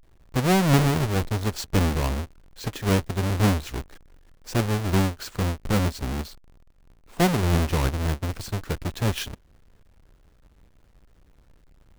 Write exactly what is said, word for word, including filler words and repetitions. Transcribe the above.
There were many waters of Spinbronn, situated in Hunsrück, several leagues from Pirmasens, formerly enjoyed a magnificent reputation.